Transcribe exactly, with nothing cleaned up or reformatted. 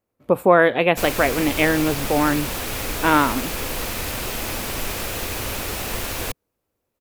before, I guess, like right when Aaron was born. Um,